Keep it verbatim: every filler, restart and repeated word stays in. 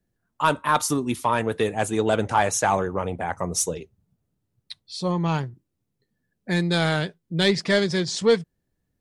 I'm absolutely fine with it as the eleventh highest salary running back on the slate. So am I. And uh, Nice Kevin said Swift